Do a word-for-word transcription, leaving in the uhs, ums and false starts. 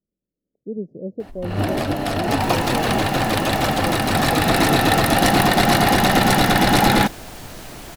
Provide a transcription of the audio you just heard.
It is also possible to use